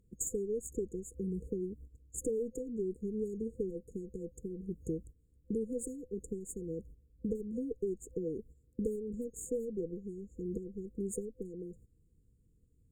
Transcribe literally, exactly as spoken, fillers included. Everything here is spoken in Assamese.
এক্সপায়াৰ ষ্টেটাছ অনুসৰি স্তৰিত দীৰ্ঘম্যাদী সুৰক্ষাৰ তথ্যৰ ভিত্তিত দুহেজাৰ ওঠৰ চনত ডব্লিউ এইচ অ'ই ডেংগুক চোৱাৰ ব্যৱহাৰ সন্দৰ্ভত নিজৰ পৰামৰ্শ